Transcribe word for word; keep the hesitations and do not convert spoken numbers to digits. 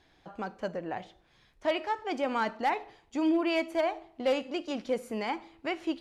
anlatmaktadırlar. Tarikat ve cemaatler, cumhuriyete, laiklik ilkesine ve fikri